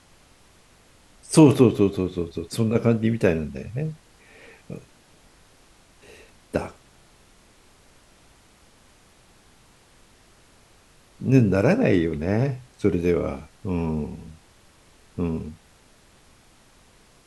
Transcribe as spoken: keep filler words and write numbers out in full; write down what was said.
そうそうそうそうそうそう、そんな感じみたいなんだよね。だ、ね、ならないよね。それでは。うん。うん。